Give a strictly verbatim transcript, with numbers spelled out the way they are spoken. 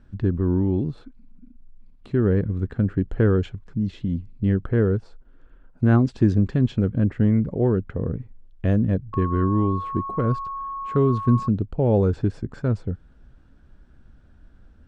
de Beruls, curé of the country parish of Clichy, near Paris, announced his intention of entering the oratory, and at de Beruls' request chose Vincent de Paul as his successor.